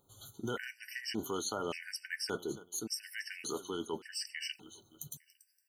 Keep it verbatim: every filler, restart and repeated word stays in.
They're asking for asylum accepted since they're victims of political persecution.